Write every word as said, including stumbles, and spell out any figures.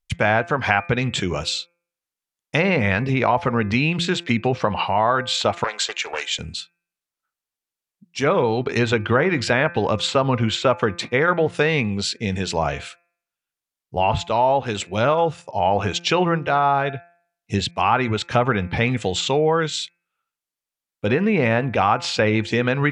bad from happening to us. And he often redeems his people from hard, suffering situations. Job is a great example of someone who suffered terrible things in his life. Lost all his wealth, all his children died, his body was covered in painful sores. But in the end, God saved him and